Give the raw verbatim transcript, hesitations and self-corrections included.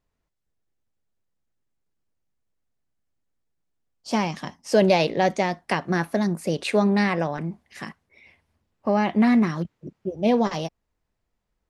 ใช่ค่ะส่วนใหญ่เราจะกลับมาฝรั่งเศสช่วงหน้าร้อนค่ะเพราะว่าหน้าหนาวอยู่อยู่ไม่ไหวอะ